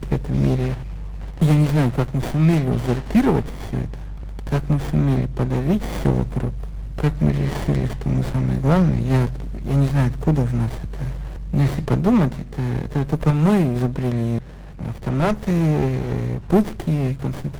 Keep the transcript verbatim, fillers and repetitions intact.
в этом мире. Я не знаю, как мы сумели узурпировать все это, как мы сумели подавить все вокруг, как мы решили, что мы самые главные. Я, я не знаю, откуда в нас это. Но если подумать, это, это только мы изобрели автоматы, пытки, концентрационные